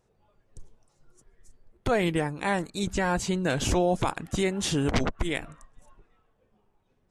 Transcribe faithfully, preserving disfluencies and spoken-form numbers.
对两岸一家亲的说法坚持不变